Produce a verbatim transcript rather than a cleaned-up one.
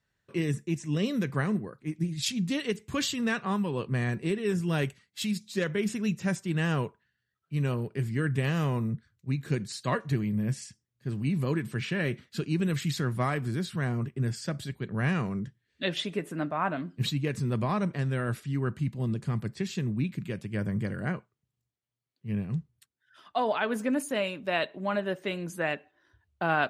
is it's laying the groundwork. It, she did. It's pushing that envelope, man. It is like she's they're basically testing out, you know, if you're down, we could start doing this because we voted for Shay. So even if she survives this round, in a subsequent round, if she gets in the bottom, if she gets in the bottom and there are fewer people in the competition, we could get together and get her out, you know? Oh, I was going to say that one of the things that uh,